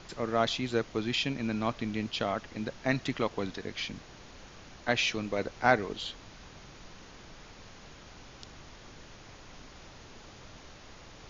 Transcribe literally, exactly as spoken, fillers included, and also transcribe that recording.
or rashis are positioned in the North Indian chart in the anti-clockwise direction, as shown by the arrows.